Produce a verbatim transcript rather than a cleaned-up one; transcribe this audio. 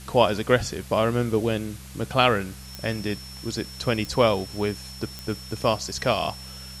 quite as aggressive. But I remember when McLaren ended, was it twenty twelve, with the, the, the fastest car,